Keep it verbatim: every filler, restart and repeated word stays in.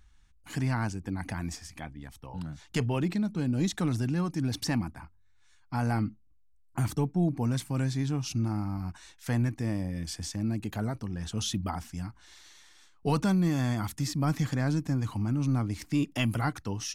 χρειάζεται να κάνεις εσύ κάτι γι' αυτό. Ναι. Και μπορεί και να το εννοείς κιόλας, δεν λέω ότι λες ψέματα. Αλλά αυτό που πολλές φορές ίσως να φαίνεται σε σένα, και καλά το λες, ως συμπάθεια, όταν ε, αυτή η συμπάθεια χρειάζεται ενδεχομένως να δειχθεί εμπράκτος